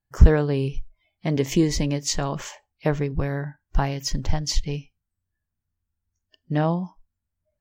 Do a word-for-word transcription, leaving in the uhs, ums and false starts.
clearly and diffusing itself everywhere by its intensity. No,